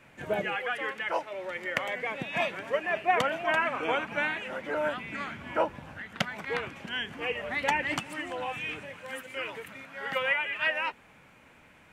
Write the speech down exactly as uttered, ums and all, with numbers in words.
Yeah, I got your next huddle right here. All right, I got you. Hey, run that back. Run it back. Run it back. Good. Go. Good. Hey, you're back and free, Malone. Right in the middle. Here we go. They got you.